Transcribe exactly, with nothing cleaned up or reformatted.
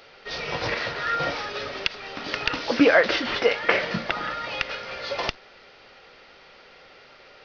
I'll be artistic.